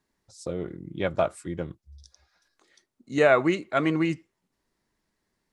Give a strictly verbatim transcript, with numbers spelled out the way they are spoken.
So you have that freedom. Yeah, we, I mean, we,